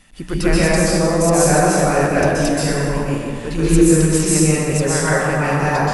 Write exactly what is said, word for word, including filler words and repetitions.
He pretends to satisfy that deep, terrible need, but he leaves him to see sin as hard by that.